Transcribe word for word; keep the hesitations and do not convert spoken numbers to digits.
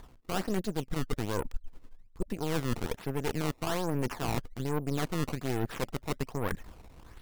Fasten it to the top of the rope. Put the oars into it so that it will follow in the top, and there will be nothing to do except to cut the cord.